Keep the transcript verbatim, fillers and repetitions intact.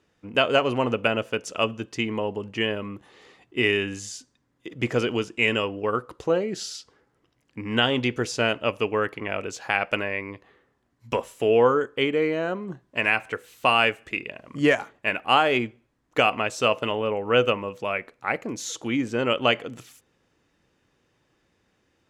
That that was one of the benefits of the T-Mobile gym, is because it was in a workplace, ninety percent of the working out is happening before eight a.m. and after five p.m. Yeah. And I got myself in a little rhythm of like, I can squeeze in, a, like,